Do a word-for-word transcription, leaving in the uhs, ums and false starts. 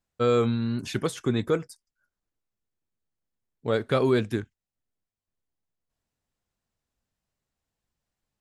Euh, je sais pas si tu connais Colt. Ouais, K O L T.